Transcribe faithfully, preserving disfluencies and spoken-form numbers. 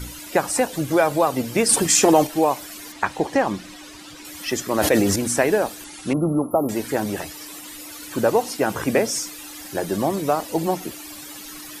Car certes, vous pouvez avoir des destructions d'emplois à court terme, chez ce que l'on appelle les insiders, mais n'oublions pas les effets indirects. Tout d'abord, s'il y a un prix baisse, la demande va augmenter.